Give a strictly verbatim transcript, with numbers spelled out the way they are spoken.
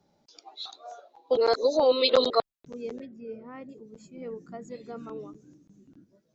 Nkuyemo igihe hari ubushyuhe bukaze bw'amanywa